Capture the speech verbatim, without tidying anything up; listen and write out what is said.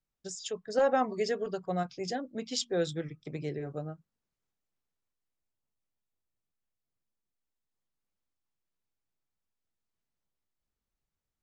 Burası çok güzel. Ben bu gece burada konaklayacağım. Müthiş bir özgürlük gibi geliyor bana.